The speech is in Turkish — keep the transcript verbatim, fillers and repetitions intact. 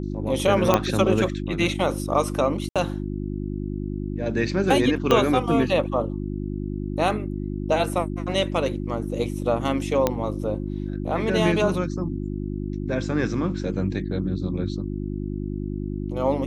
Ya şu an bu Sabahları saatten sonra akşamları çok bir şey kütüphane. değişmez. Az kalmış da. Ya değişmez de Ben yeni gitmiş program olsam yaptım. öyle yaparım. Hem dershaneye para gitmezdi ekstra. Hem şey olmazdı. Ben bir de Tekrar yani mezuna biraz bıraksam dershane yazılmam ki zaten tekrar mezuna bıraksam. ne olmuş